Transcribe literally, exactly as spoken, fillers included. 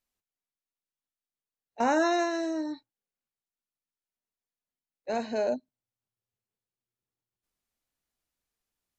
Ah, aham.